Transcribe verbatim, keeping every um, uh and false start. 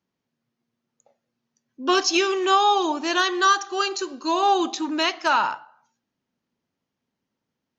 But you know that I'm not going to go to Mecca.